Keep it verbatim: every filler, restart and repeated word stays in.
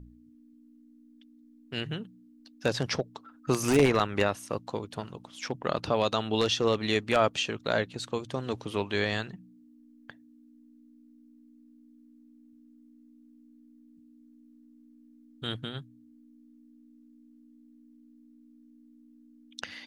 Hı hı. Zaten çok hızlı yayılan bir hastalık covid on dokuz. Çok rahat havadan bulaşılabiliyor. Bir hapşırıkla herkes covid on dokuz oluyor yani. Hı hı.